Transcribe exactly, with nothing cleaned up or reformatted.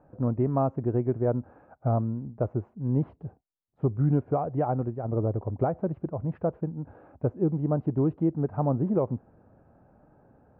nur in dem Maße geregelt werden, ähm, dass es nicht zur Bühne für die eine oder die andere Seite kommt. Gleichzeitig wird auch nicht stattfinden, dass irgendjemand hier durchgeht mit Hammer und Sichel auf dem